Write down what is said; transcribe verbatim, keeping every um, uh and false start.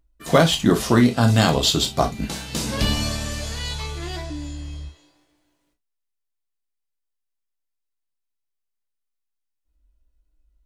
Request your free analysis button.